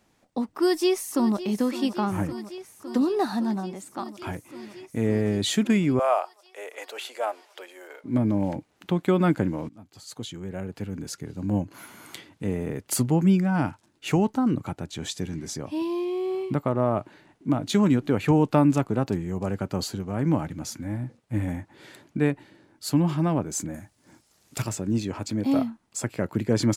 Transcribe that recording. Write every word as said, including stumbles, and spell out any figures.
奥実草の江戸彼岸、はい、どんな花なんですか？はい、えー、種類は、えー、江戸彼岸という、まあ、の東京なんかにも少し植えられてるんですけれども、えー、つぼみがひょうたんの形をしてるんですよ。だから、まあ、地方によってはひょうたん桜という呼ばれ方をする場合もありますね。えー、でその花はですね、高さにじゅうはちメーター、えー、さっきから繰り返します